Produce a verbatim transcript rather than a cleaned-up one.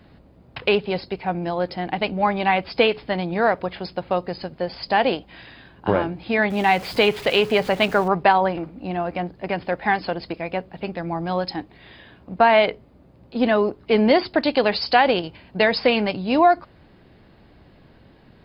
atheists become militant, I think more in the United States than in Europe, which was the focus of this study. Right. Um, here in the United States, the atheists, I think, are rebelling, you know, against, against their parents, so to speak. I, get, I think they're more militant. But, you know, in this particular study, they're saying that you are